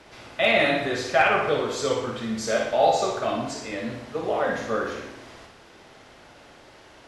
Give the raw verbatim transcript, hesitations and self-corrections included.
And this Caterpillar Silk Routine set also comes in the large version.